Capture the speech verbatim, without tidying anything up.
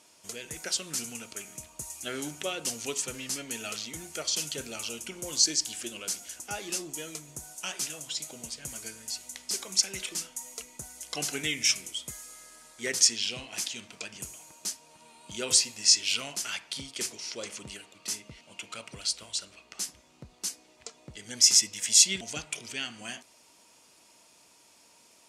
et personne ne demande après lui. N'avez-vous pas dans votre famille même élargie une personne qui a de l'argent et tout le monde sait ce qu'il fait dans la vie? Ah, il a ouvert une... Ah, il a aussi commencé un magasin ici. C'est comme ça l'être humain. Comprenez une chose. Il y a de ces gens à qui on ne peut pas dire non. Il y a aussi de ces gens à qui, quelquefois, il faut dire, écoutez, en tout cas, pour l'instant, ça ne va pas. Et même si c'est difficile, on va trouver un moyen.